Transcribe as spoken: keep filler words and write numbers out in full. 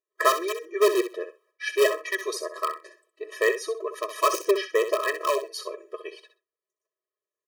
Camille überlebte, schwer an Typhus erkrankt, den Feldzug und verfasste später einen Augenzeugenbericht.